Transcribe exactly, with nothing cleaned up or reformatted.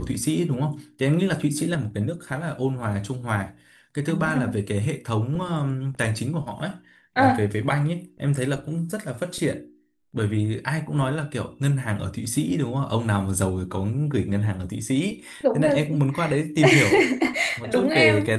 của Thụy Sĩ đúng không? Thì em nghĩ là Thụy Sĩ là một cái nước khá là ôn hòa, trung hòa. Cái thứ ba là về cái hệ thống um, tài chính của họ ấy, là về À, về banh ấy, em thấy là cũng rất là phát triển. Bởi vì ai cũng nói là kiểu ngân hàng ở Thụy Sĩ đúng không? Ông nào mà giàu thì có gửi ngân hàng ở Thụy Sĩ. Thế đúng nên rồi. em cũng muốn qua đấy tìm hiểu một chút Đúng về em. cái